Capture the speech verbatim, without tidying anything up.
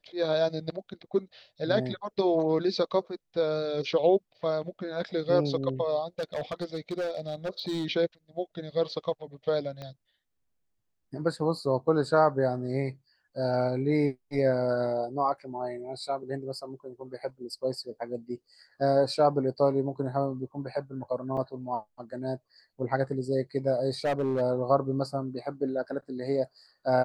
فيها يعني ان ممكن تكون الاكل مم. برضه ليه ثقافه آه، شعوب، فممكن الاكل يغير مم. ثقافه عندك او حاجه زي كده. انا عن نفسي شايف ان ممكن يغير ثقافه فعلا يعني. يعني بس بص، هو كل شعب يعني ايه، آه ليه آه نوع اكل معين. يعني الشعب الهندي مثلا ممكن يكون بيحب السبايسي والحاجات دي. آه الشعب الايطالي ممكن يحب يكون بيحب المكرونات والمعجنات والحاجات اللي زي كده. الشعب الغربي مثلا بيحب الاكلات اللي هي